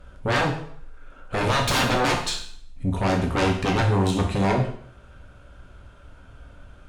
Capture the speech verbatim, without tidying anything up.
"Well, have you had time to write?" inquired the grave digger, who was looking on.